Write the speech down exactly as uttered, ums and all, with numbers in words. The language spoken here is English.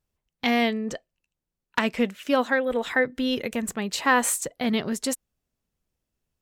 And I could feel her little heartbeat against my chest. And it was just